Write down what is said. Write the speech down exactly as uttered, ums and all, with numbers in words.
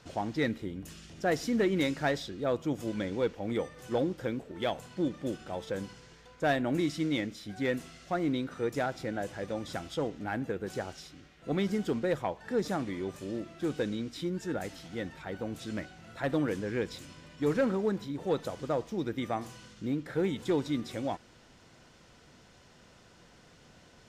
黄建庭，在新的一年开始，要祝福每位朋友龙腾虎跃，步步高升。在农历新年期间，欢迎您阖家前来台东享受难得的假期。我们已经准备好各项旅游服务，就等您亲自来体验台东之美，台东人的热情。有任何问题或找不到住的地方，您可以就近前往